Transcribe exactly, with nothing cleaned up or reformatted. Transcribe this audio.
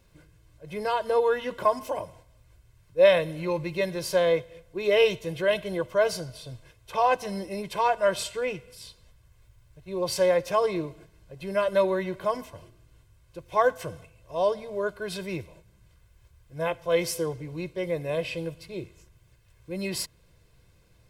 I do not know where you come from. Then you will begin to say, we ate and drank in your presence and taught in, and you taught in our streets. But he will say, I tell you, I do not know where you come from. Depart from me, all you workers of evil. In that place there will be weeping and gnashing of teeth. When you see